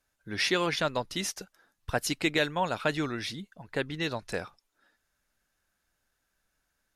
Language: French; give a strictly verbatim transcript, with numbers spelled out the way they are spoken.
Le chirurgien-dentiste pratique également la radiologie en cabinet dentaire.